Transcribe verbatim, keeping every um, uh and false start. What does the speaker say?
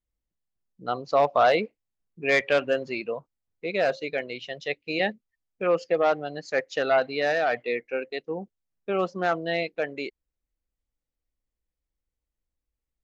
Nums of I greater than zero. ठीक है, ऐसी कंडीशन चेक की है। फिर उसके बाद मैंने सेट चला दिया है आइटरेटर के थ्रू। फिर उसमें हमने कंडी